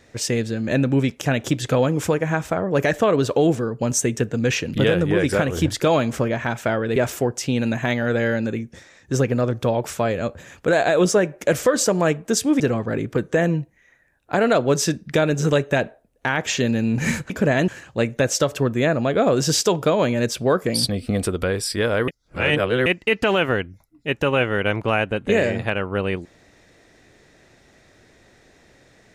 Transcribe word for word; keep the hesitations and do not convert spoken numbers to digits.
saves him, and the movie kind of keeps going for like a half hour. Like I thought it was over once they did the mission, but yeah, then the movie yeah, exactly. kind of keeps going for like a half hour. They got fourteen in the hangar there, and then he, there's like another dog fight. But I, I was like, at first I'm like, this movie did already, but then I don't know, once it got into like that action and it could end like that stuff toward the end, I'm like, oh, this is still going and it's working. Sneaking into the base, yeah. I, I, I really... it, it delivered. It delivered. I'm glad that they yeah. had a really